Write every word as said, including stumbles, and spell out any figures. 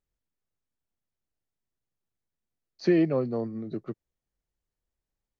Sí, no, no, no, yo creo